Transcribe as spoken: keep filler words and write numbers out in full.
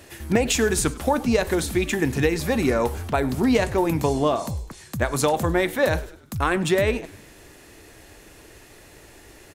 Make sure to support the echoes featured in today's video by re-echoing below. That was all for May fifth. I'm Jay.